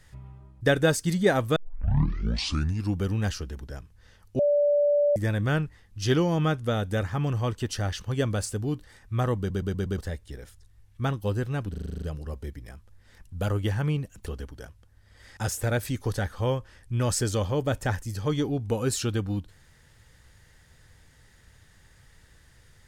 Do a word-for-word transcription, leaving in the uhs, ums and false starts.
در دستگیری اول حسینی روبرو نشده بودم. دیدن من جلو آمد و در همان حال که چشمهایم بسته بود مرا به به به به تک گرفت. من قادر نبودم او را ببینم. برای همین داده بودم. از طرفی کتک‌ها، ناسزاها و تهدیدهای او باعث شده بود